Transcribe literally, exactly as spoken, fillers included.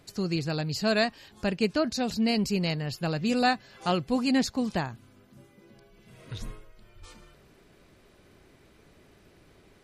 estudis de l'emissora perquè tots els nens i nenes de la vila el puguin escoltar.